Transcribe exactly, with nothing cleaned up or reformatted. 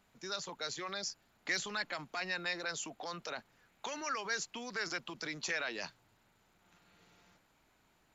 repetidas ocasiones que es una campaña negra en su contra. ¿Cómo lo ves tú desde tu trinchera ya?